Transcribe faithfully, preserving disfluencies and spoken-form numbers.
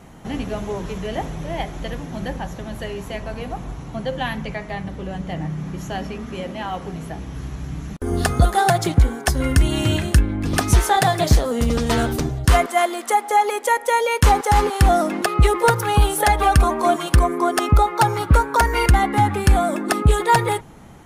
නිගම් බෝකිඩ් වල ඇත්තටම හොඳ කස්ටමර් සර්විස් එකක් වගේම හොඳ ප්ලාන්ට් එකක් ගන්න පුළුවන් තැනක්. විශ්වාසයෙන් කියන්නේ ආපු නිසා. Look at what you do to me. Since I don't show you love. Chachali chachali chachali chachali oh. You put me inside your kokoni kokoni kokoni kokoni my baby oh. You don't